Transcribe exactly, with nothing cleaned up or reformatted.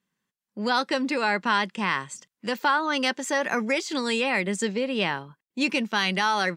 Welcome to our podcast. The following episode originally aired as a video. You can find all our